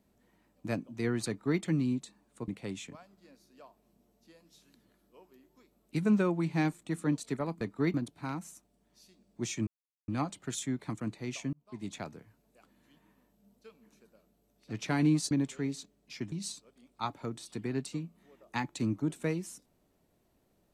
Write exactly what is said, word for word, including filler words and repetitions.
that there is a greater need for communication. Even though we have different development agreement paths, we should not pursue confrontation with each other. The Chinese militaries should uphold stability, act in good faith,